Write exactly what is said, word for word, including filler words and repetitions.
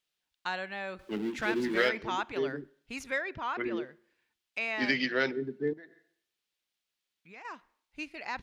I don't know. He, Trump's very popular. He's very popular. He, and you think he'd run independent? Yeah, he could absolutely.